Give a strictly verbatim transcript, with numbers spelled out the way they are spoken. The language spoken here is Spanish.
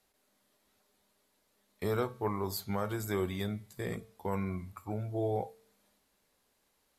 era por los mares de Oriente con rumbo